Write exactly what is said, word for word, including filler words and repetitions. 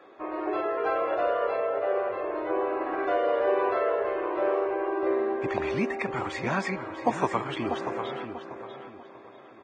Η Πινελίτη και παρουσιάζει ο Θοδωρός Λούστος.